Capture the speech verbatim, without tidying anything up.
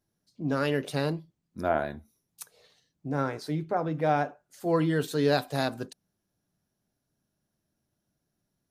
Nine or ten? Nine. Nine. So you probably got four years, so you have to have the